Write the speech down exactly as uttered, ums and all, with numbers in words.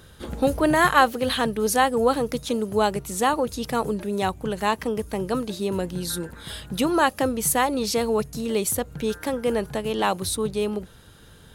hunkuna avril hando zaga waran kacin duguwa ga tizaro kikan undunya kulga kan ga tangam da he marizo jumma kan bisa Niger wakilai sappe kan ganan tare labu soje mu